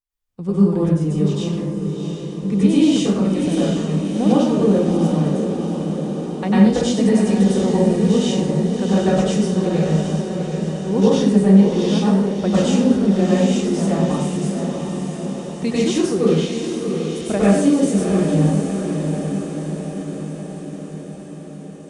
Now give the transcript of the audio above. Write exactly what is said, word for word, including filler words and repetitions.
Вы в городе, девочки. Где еще, как не знаю, можно было это узнать? Они почти достигли торговой площади, когда почувствовали это. Лошади замедлили шаг, почувствовав пригорающуюся опасность. «Ты чувствуешь?» — спросила сестра Гена.